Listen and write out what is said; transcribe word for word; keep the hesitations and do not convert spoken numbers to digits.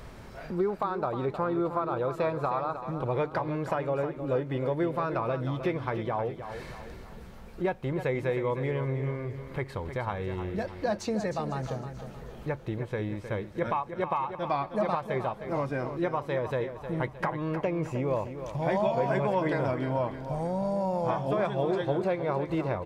Viewfinder ，Electronic Viewfinder 有 sensor 啦，同埋佢咁細個裏裏邊個 Viewfinder 咧已經係有一點四四個 million pixel， 即係一一千四百萬像。一點四四，一百一百一百一百四十，一百四十，一百四十四，係咁丁屎喎！喺個喺嗰個鏡頭邊喎。哦，所以好好清嘅，好 detail。